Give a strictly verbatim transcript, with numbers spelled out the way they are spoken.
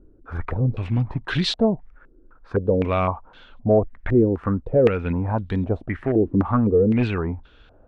"The Count of Monte Cristo?" said Danglars, more pale from terror than he had been just before from hunger and misery.